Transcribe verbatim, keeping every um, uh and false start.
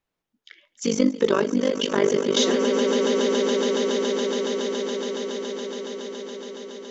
Sie sind bedeutende Speisefische.